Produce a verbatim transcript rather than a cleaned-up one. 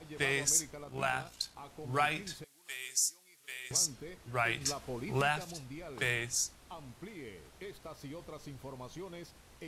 base, left, right, base, base, right, left, base. Amplíe estas y otras informaciones